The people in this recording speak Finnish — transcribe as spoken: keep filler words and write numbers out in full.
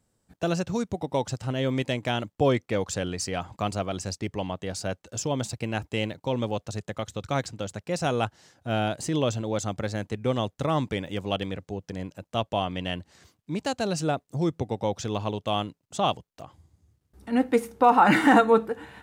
Tällaiset huippukokouksethan ei ole mitenkään poikkeuksellisia kansainvälisessä diplomatiassa. Et Suomessakin nähtiin kolme vuotta sitten kaksituhattakahdeksantoista kesällä äh, silloisen U S A-presidentti Donald Trumpin ja Vladimir Putinin tapaaminen. Mitä tällaisilla huippukokouksilla halutaan saavuttaa? Nyt pistit pahan, mutta